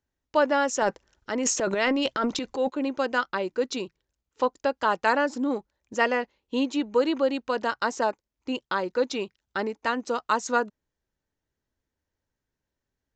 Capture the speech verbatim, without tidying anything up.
पदां आसात आनी सगळ्यांनी आमचीं कोंकणी पदां आयकचीं फकत कांतारांच न्हू जाल्यार हीं जीं बरीं बरीं पदां आसात तीं आयकचीं आनी तांचो आस्वाद